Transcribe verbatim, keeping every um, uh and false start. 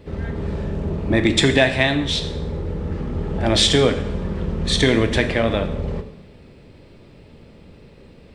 maybe two deckhands, and a steward. The steward would take care of the